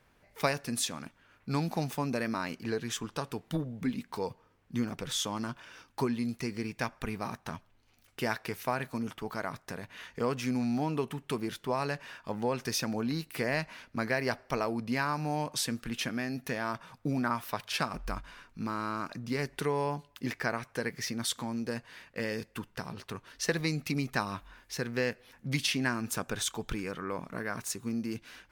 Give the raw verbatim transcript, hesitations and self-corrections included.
Fai attenzione, non confondere mai il risultato pubblico di una persona con l'integrità privata, che ha a che fare con il tuo carattere. E oggi in un mondo tutto virtuale a volte siamo lì che magari applaudiamo semplicemente a una facciata, ma dietro il carattere che si nasconde è tutt'altro. Serve intimità, serve vicinanza per scoprirlo, ragazzi, quindi